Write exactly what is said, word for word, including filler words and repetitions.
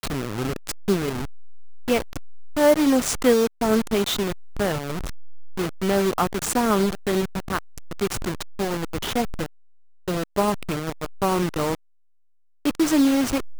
continually pursuing, yet heard in a still plantation of birds, with no other sound than perhaps the distant call of a shepherd or the barking of a farm dog. It is a music